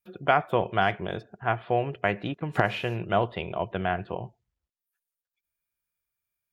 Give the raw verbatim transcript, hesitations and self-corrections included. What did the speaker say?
basalt magmas have formed by decompression melting of the mantle.